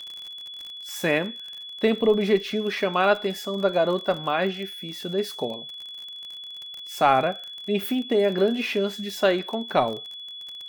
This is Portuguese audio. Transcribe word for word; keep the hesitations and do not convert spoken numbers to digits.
Sam tem por objetivo chamar a atenção da garota mais difícil da escola. Sarah, enfim, tem a grande chance de sair com Cal.